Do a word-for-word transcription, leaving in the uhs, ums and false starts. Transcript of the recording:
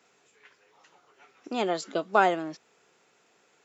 не разговаривай